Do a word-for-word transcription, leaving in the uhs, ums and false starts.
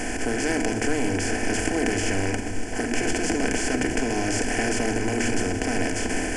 For example, dreams, as Freud has shown, are just as much subject to laws as are the motions of the planets.